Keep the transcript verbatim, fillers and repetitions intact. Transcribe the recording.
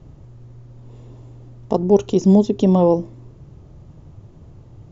подборки из музыки мэвл